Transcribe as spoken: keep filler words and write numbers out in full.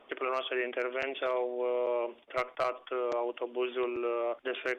tipul noastre de intervenție au uh, tractat uh, autobuzul uh, defect